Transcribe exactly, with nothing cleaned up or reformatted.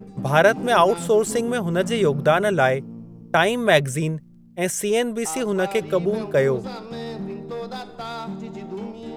भारत में आउटसोर्सिंग में हुन जे योगदान लाइ टाइम मैगज़ीन ऐं सी एन बी सी हुन खे क़बूलु कयो।